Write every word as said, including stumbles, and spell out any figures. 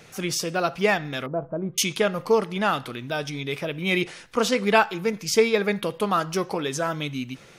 Strisce dalla P M Roberta Licci, che hanno coordinato le indagini dei carabinieri, proseguirà il ventisei e il ventotto maggio con l'esame di